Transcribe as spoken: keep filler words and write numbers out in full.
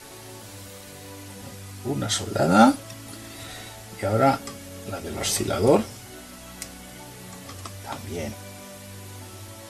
Una soldada. Y ahora la del oscilador. También.